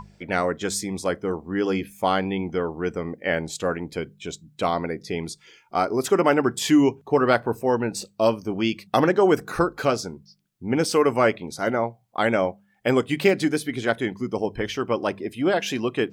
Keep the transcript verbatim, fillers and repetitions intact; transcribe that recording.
now it just seems like they're really finding their rhythm and starting to just dominate teams. Uh, let's go to my number two quarterback performance of the week. I'm going to go with Kirk Cousins, Minnesota Vikings. I know, I know. And look, you can't do this because you have to include the whole picture, but like if you actually look at